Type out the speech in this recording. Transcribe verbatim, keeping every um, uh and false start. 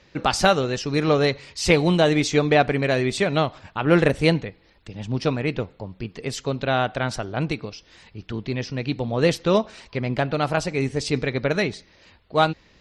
el pasado, de subirlo de segunda división B a primera división. No, hablo el reciente. Tienes mucho mérito, compites contra transatlánticos y tú tienes un equipo modesto, que me encanta una frase que dices siempre que perdéis. Cuando